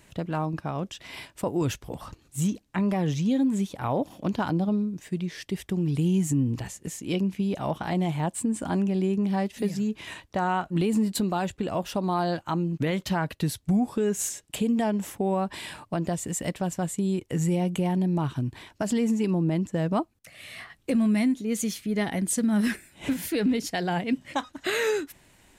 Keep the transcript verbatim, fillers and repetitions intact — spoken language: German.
der blauen Couch vor Urspruch. Sie engagieren sich auch unter anderem für die Stiftung Lesen. Das ist irgendwie auch eine Herzensangelegenheit für ja. Sie. Da lesen Sie zum Beispiel auch schon mal am Welttag des Buches Kindern vor. Und das ist etwas, was Sie sehr gerne machen. Was lesen Sie im Moment selber? Im Moment lese ich wieder Ein Zimmer für mich allein.